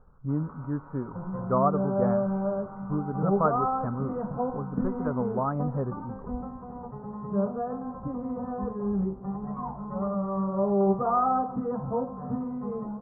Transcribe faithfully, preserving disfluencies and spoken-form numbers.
In Gear two, God of Lagash, who is identified with Tammuz, was depicted as a lion-headed eagle.